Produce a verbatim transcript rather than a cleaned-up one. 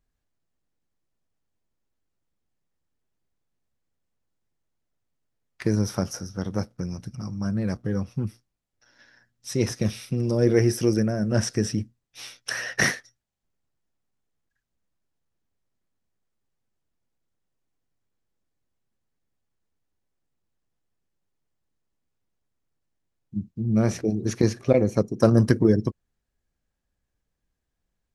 Que eso es falso, es verdad, pues no tengo manera, pero mm, sí, es que no hay registros de nada, no es que sí. No, es que es, que es claro, está totalmente cubierto.